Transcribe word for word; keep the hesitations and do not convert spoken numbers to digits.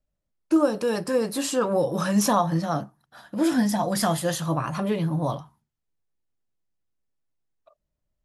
对对对，就是我我很小很小，也不是很小，我小学的时候吧，他们就已经很火了。